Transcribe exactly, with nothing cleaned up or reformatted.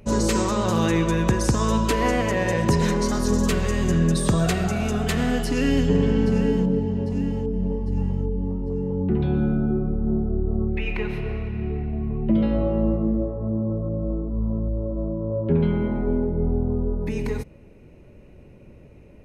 Be good.